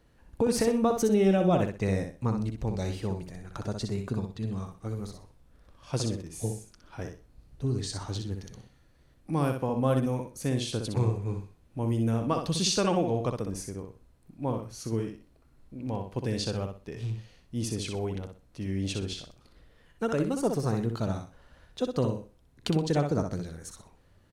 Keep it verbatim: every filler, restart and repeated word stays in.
こういう選抜に選ばれて、まあ、日本代表みたいな形で行くのっていうのは影村さん初めてです。はい。どうでした初めての？まあやっぱ周りの選手たちも、うんうんまあ、みんな、まあ、年下の方が多かったんですけど、まあすごい、まあ、ポテンシャルがあって、うん、いい選手が多いなっていう印象でした。なんか今里さんいるからちょっと気持ち楽だったんじゃないですか？